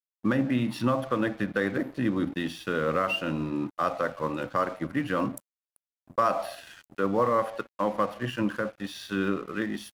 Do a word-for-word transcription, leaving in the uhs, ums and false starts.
maybe it's not connected directly with this uh, Russian attack on the Kharkiv region, but the war of, of attrition had this uh, really